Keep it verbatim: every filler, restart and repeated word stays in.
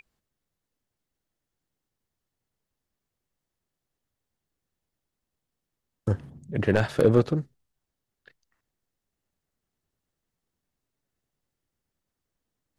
جناح في ايفرتون.